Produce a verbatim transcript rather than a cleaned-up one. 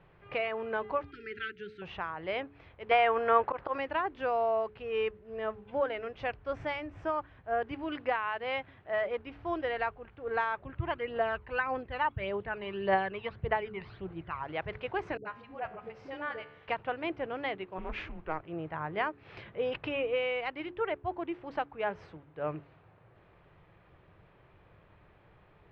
che è un cortometraggio sociale ed è un cortometraggio che mh, vuole in un certo senso eh, divulgare eh, e diffondere la, cultu la cultura del clown terapeuta nel, negli ospedali del sud Italia, perché questa è una figura professionale che attualmente non è riconosciuta in Italia e che eh, addirittura è poco diffusa qui al sud.